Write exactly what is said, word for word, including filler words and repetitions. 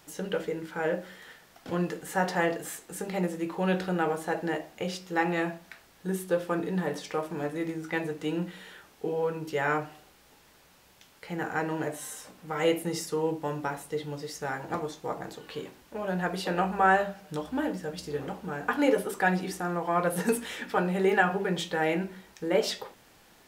Zimt auf jeden Fall. Und es hat halt, es sind keine Silikone drin, aber es hat eine echt lange Liste von Inhaltsstoffen, also hier dieses ganze Ding. Und ja, keine Ahnung, es war jetzt nicht so bombastisch, muss ich sagen, aber es war ganz okay. Oh, dann habe ich ja nochmal, nochmal, wieso habe ich die denn nochmal? Ach nee, das ist gar nicht Yves Saint Laurent, das ist von Helena Rubinstein, Lech